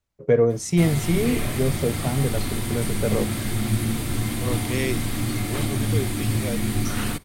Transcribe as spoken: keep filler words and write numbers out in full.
Pero en sí en sí, yo soy fan de las películas de terror. Ok, un poquito difícil ahí.